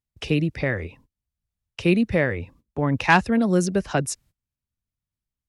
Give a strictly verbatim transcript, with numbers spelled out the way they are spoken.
Katy Perry. Katy Perry, born Catherine Elizabeth Hudson.